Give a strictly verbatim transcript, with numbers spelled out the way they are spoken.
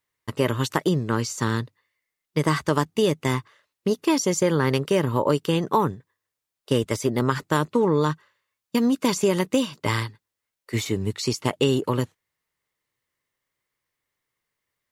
kerhosta innoissaan. Ne tahtovat tietää, mikä se sellainen kerho oikein on, keitä sinne mahtaa tulla ja mitä siellä tehdään. Kysymyksistä ei ole